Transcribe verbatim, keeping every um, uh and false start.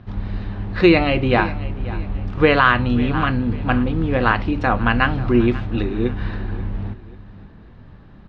คือยังไงดีอะเวลานี้มันมันไม่มีเวลาที่จะมานั่งบรีฟหรือ